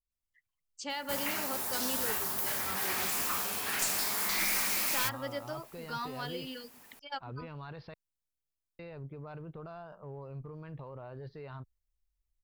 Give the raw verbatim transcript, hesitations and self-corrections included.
छह बजे भी बहुत कम ही लोग होंगे वहां पे बस। चार बजे हाँ तो आपके यहाँ गांव से वाले अभी ही लोग उठ के अभी अपना। हमारे साइड से अब की बार भी थोड़ा वो इम्प्रूवमेंट हो रहा है, जैसे यहाँ